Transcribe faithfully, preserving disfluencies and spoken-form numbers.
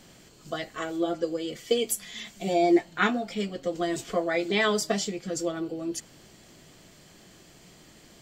but I love the way it fits, and I'm okay with the length for right now, especially because what I'm going to